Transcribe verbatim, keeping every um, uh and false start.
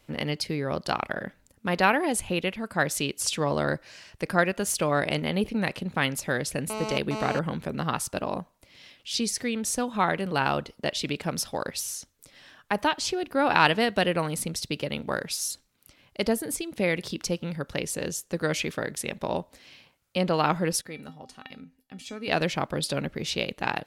and a two-year-old daughter. My daughter has hated her car seat, stroller, the cart at the store, and anything that confines her since the day we brought her home from the hospital. She screams so hard and loud that she becomes hoarse. I thought she would grow out of it, but it only seems to be getting worse. It doesn't seem fair to keep taking her places, the grocery for example, and allow her to scream the whole time. I'm sure the other shoppers don't appreciate that.